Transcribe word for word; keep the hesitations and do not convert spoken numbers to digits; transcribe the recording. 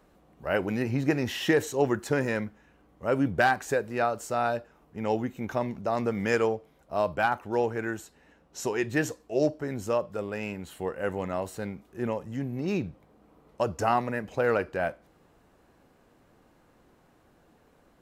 right? When he's getting shifts over to him, right? We back set the outside. You know, we can come down the middle, uh, back row hitters. So it just opens up the lanes for everyone else. And, you know, you need a dominant player like that.